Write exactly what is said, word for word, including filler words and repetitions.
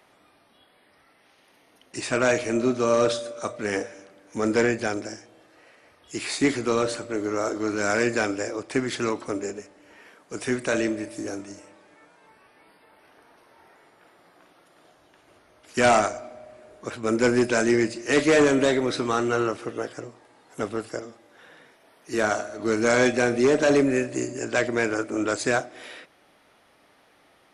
साड़ा एक हिंदू दोस्त अपने मंदिर जाता है, एक सिख दोस्त अपने गुरुद्वारे जाता है, उत्थे भी श्लोक होंगे ने, उत्थे भी तालीम दी जाती है। क्या उस मंदिर की तालीम यह कहा जाता है कि मुसलमान नाल नफरत ना करो, नफरत करो, या गुरुद्वारे जाती है तालीम दी जाती है? जैसा कि मैं दसिया